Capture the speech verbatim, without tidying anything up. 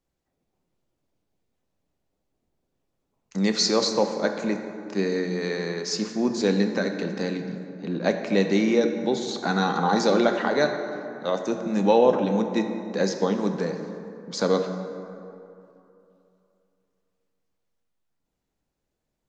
نفسي يا اسطى في أكلة آه، سي فود زي اللي انت أكلتها لي دي. الأكلة ديت بص، أنا أنا عايز أقول لك حاجة. اعطتني باور لمدة أسبوعين قدام بسببها.